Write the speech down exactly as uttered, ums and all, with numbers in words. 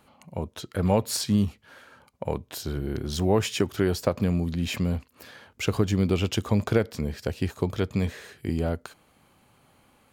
od emocji, od złości, o której ostatnio mówiliśmy. Przechodzimy do rzeczy konkretnych, takich konkretnych jak